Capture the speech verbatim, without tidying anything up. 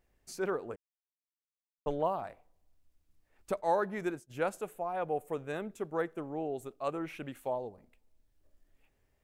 considerately, to lie, to argue that it's justifiable for them to break the rules that others should be following.